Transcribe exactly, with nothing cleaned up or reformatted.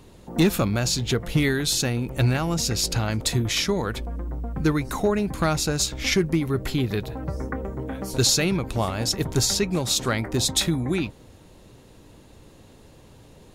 If a message appears saying analysis time too short, the recording process should be repeated. The same applies if the signal strength is too weak.